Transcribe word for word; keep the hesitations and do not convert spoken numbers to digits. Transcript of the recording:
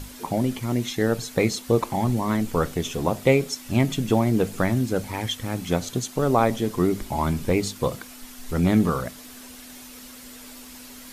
Colony County Sheriff's Facebook online for official updates and to join the Friends of Hashtag Justice for Elijah group on Facebook. Remember,